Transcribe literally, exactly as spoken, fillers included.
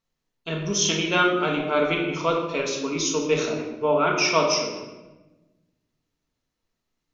امروز شنیدم علی پروین میخواد پرسپولیس رو بخره. واقعا شاد شدم.